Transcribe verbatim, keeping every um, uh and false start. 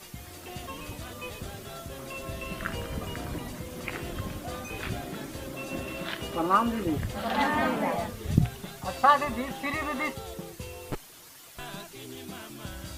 प्रणाम दीदी। अच्छा दीदी, श्री दीदी